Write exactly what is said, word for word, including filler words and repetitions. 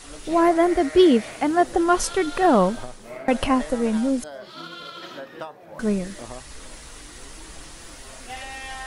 Why then the beef, and let the mustard go? Cried Catherine, who was Greer.